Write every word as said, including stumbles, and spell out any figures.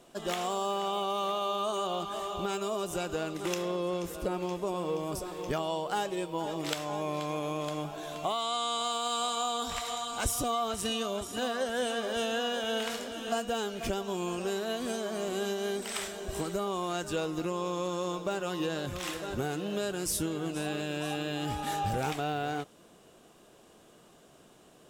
منو زدن گفتم و باز یا علی مولا آه از سازی افتنه قدم کمونه خدا اجل رو برای من مرسونه رمم